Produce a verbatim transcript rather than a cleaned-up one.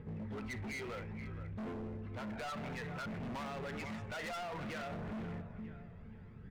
хоть и было, тогда мне так мало, не стоял я.